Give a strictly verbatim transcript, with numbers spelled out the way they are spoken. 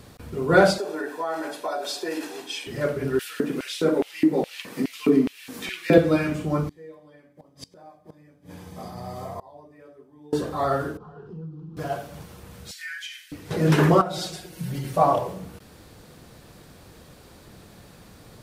The rest of the requirements by the state, which have been referred to by several people, including two headlamps, one tail lamp, one stop lamp, uh, all of the other rules are, are in that statute and must be followed.